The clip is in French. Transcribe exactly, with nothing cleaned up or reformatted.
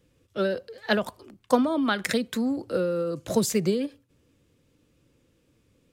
Euh, alors, comment malgré tout euh, procéder